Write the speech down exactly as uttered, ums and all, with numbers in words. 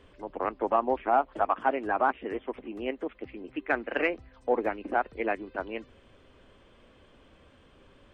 ¿no? Por lo tanto, vamos a trabajar en la base de esos cimientos que significan reorganizar el ayuntamiento.